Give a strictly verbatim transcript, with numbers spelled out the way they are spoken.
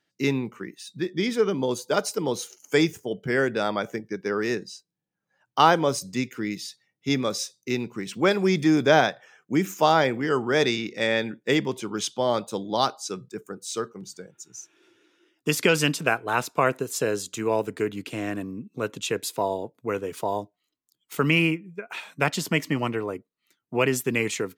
increase. Th- these are the most, that's the most faithful paradigm I think that there is. I must decrease, he must increase. When we do that, we find we are ready and able to respond to lots of different circumstances. This goes into that last part that says, do all the good you can and let the chips fall where they fall. For me, that just makes me wonder, like, what is the nature of